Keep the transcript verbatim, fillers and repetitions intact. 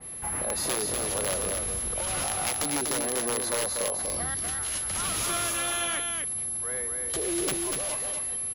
That shit is whatever. I can use an reverse also.